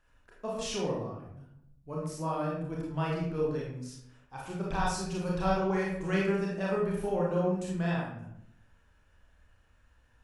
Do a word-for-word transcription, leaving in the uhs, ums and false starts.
of shoreline, once lined with mighty buildings, after the passage of a tidal wave greater than ever before known to man.